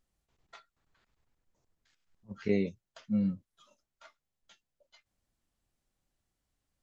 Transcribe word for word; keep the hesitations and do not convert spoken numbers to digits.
Ok. Ừ.